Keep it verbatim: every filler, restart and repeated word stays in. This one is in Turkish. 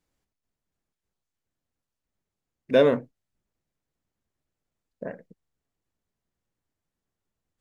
Değil mi? Yani